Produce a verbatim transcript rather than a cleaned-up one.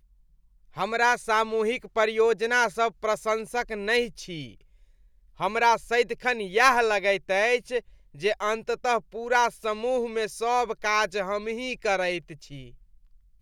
हमरा सामूहिक परियोजनासभ प्रशंसक नहि छी। हमरा सदिखन यैह लगैत अछि जे अन्ततः पूरा समूहमे सब काज हमहीं करैत छी।